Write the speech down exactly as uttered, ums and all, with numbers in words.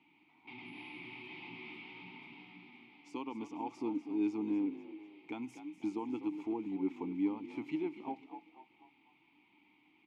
Sodom ist auch so, so eine ganz besondere Vorliebe von mir. Für viele auch